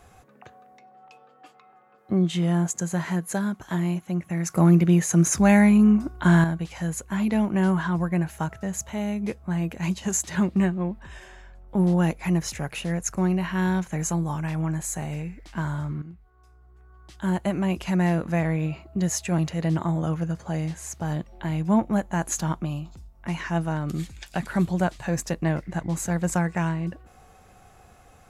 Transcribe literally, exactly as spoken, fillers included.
Just as a heads up, I think there's going to be some swearing, uh, because I don't know how we're gonna fuck this pig. Like, I just don't know what kind of structure it's going to have. There's a lot I want to say. Um, uh, it might come out very disjointed and all over the place, but I won't let that stop me. I have um, a crumpled up post-it note that will serve as our guide.